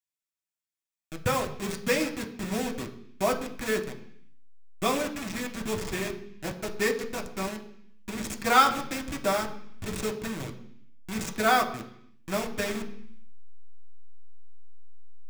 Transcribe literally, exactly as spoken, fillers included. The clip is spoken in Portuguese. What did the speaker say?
Então, os bens desse mundo, pode crer, vão exigir de você essa dedicação que o escravo tem que dar para o seu senhor. O escravo não tem